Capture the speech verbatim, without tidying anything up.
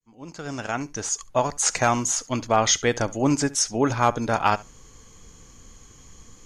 Am unteren Rand des Ortskerns und war später Wohnsitz wohlhabender Adliger.